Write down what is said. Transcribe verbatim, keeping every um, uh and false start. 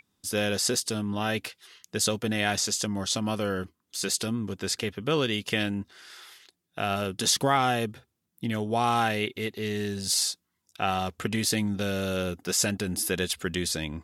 that a system like this OpenAI system or some other system with this capability can uh, describe, you know, why it is uh, producing the the sentence that it's producing.